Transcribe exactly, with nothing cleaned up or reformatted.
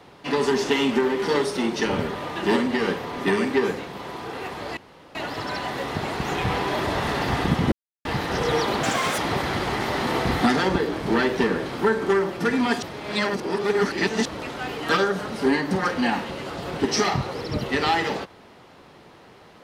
Angles are staying very close to each other. Doing good, doing good. I hold it right there. We're, we're pretty much, you know, very important now. The truck, in idle.